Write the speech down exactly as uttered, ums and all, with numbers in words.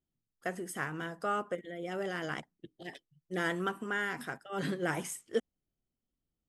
การศึกษามาก็เป็นระยะเวลาหลายปีแล้วนานมากๆค่ะก็หลาย